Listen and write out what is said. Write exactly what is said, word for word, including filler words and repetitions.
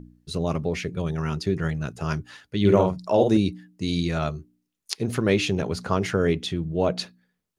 there's a lot of bullshit going around too during that time. But you know, all the the um, information that was contrary to what